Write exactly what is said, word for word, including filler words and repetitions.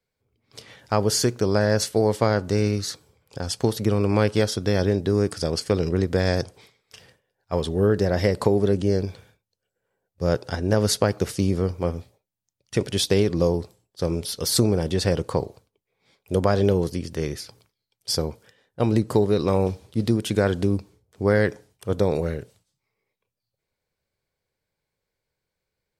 I was sick the last four or five days. I was supposed to get on the mic yesterday. I didn't do it because I was feeling really bad. I was worried that I had COVID again, but I never spiked a fever. My temperature stayed low, so I'm assuming I just had a cold. Nobody knows these days. So I'm going to leave COVID alone. You do what you got to do. Wear it or don't wear it.